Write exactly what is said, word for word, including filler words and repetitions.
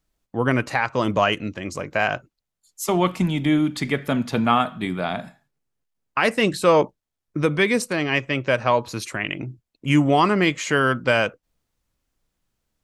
we're going to tackle and bite and things like that. So what can you do to get them to not do that? I think so. The biggest thing I think that helps is training. You want to make sure that